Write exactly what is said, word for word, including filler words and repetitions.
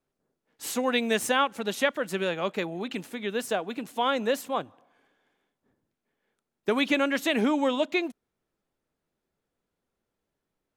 sorting this out for the shepherds. They'd be like, okay, well, we can figure this out. We can find this one. That we can understand who we're looking for.